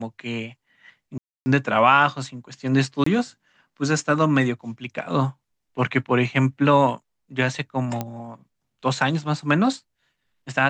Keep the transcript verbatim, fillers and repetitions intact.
como que en cuestión de trabajos, en cuestión de estudios, pues ha estado medio complicado. Porque, por ejemplo, yo hace como dos años más o menos estaba